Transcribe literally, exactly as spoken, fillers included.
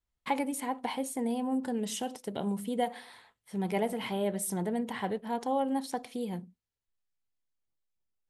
الحاجة دي ساعات بحس ان هي ممكن مش شرط تبقى مفيدة في مجالات الحياة، بس ما دام انت حاببها طور نفسك فيها.